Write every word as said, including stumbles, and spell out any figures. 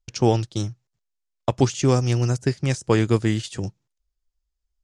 członki. Opuściła mię natychmiast po jego wyjściu.